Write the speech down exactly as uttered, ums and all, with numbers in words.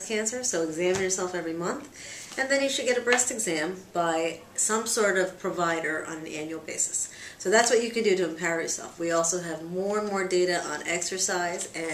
cancer, so examine yourself every month, and then you should get a breast exam by some sort of provider on an annual basis. So that's what you can do to empower yourself. We also have more and more data on exercise and